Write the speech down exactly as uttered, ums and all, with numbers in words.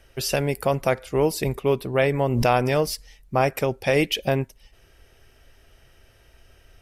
Other semi-contact rules include Raymond Daniels, Michael Page, and